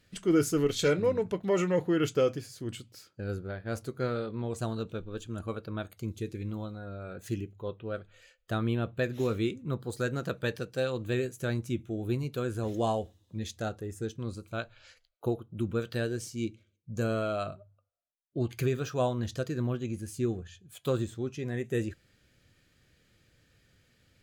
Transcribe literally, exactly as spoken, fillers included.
всичко да е съвършено, но пък може много хубави неща да ти се случат. Разбрах. Аз тук мога само да препоръчам на хората Маркетинг четири нула на Филип Котлер. Там има пет глави, но последната петата е от две страници и половина и той е за вау нещата и всъщност за това колко добър трябва да си да откриваш вау нещата и да можеш да ги засилваш. В този случай, нали, тези